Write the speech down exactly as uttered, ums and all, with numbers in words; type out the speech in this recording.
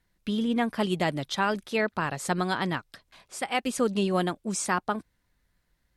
pili ng kalidad na childcare para sa mga anak. Sa episode ngayon ng Usapang